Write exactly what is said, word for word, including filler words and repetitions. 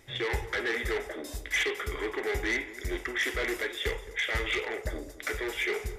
Analyse en cours. Choc recommandé. Ne touchez pas le patient. Charge en cours. Attention.